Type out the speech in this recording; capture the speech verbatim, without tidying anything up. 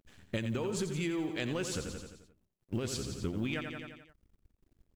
And those of you, and listen, listen, that we are